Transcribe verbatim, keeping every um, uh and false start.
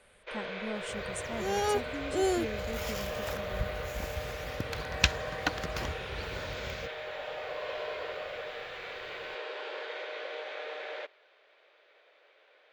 Captain Bill shook his head, but something in his fear did get into trouble.